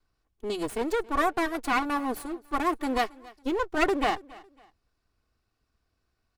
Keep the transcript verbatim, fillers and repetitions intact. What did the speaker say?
நீங்க செஞ்ச புரோட்டாவும் சால்னாவும் சூப்பரா இருக்குங்க. இன்னும் போடுங்க.